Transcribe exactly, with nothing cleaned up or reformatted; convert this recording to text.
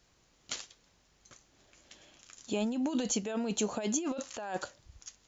я не буду тебя мыть уходи вот так